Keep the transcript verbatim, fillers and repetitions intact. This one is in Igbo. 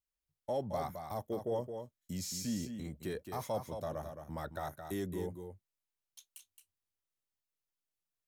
ọba akwụkwọ isii nke ahọpụtara maka ego.